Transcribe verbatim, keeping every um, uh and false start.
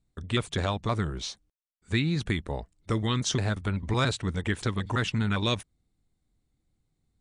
a gift to help others. These people, the ones who have been blessed with the gift of aggression and a love